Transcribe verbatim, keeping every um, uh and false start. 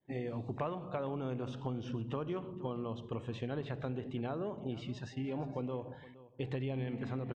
eh, ocupados cada uno de los consultorios con los profesionales ya están destinados y si es así, digamos, cuando estarían empezando a